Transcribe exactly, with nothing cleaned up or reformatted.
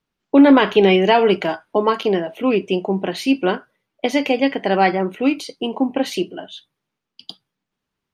Una màquina hidràulica o màquina de fluid incompressible és aquella que treballa amb fluids incompressibles.